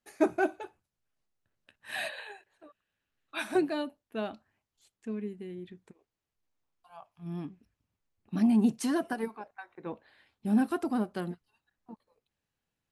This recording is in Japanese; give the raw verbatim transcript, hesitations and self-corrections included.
怖かった。一人でいると。あ、うん。まあね、日中だったら良かったけど、夜中とかだったらめちゃめちゃ恐怖。